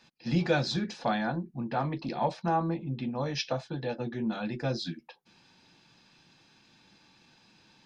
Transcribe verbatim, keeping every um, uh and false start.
Liga Süd feiern und damit die Aufnahme in die neue Staffel der Regionalliga Süd.